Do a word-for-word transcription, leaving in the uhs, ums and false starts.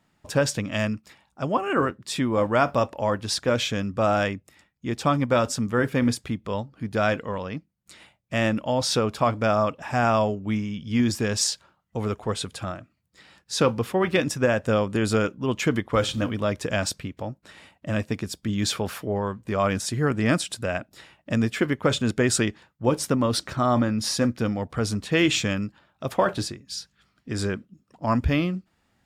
testing. And I wanted to, to uh, wrap up our discussion by you know, talking about some very famous people who died early, and also talk about how we use this over the course of time. So before we get into that, though, there's a little trivia question that we like to ask people, and I think it's be useful for the audience to hear the answer to that. And the trivia question is basically, what's the most common symptom or presentation of heart disease? Is it arm pain,